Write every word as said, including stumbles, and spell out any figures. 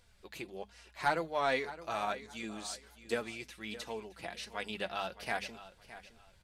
Okay, well, how do I uh, use W three total cache if I need a uh, caching?